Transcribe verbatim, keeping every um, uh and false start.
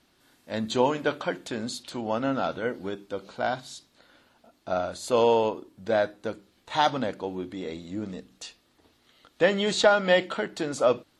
and join the curtains to one another with the clasp, uh, so that the tabernacle will be a unit. Then you shall make curtains of